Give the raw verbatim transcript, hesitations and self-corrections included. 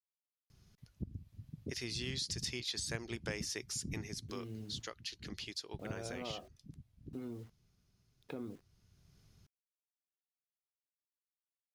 It is used to teach assembly basics in his book مم. Structured Computer Organization. آه. كمل.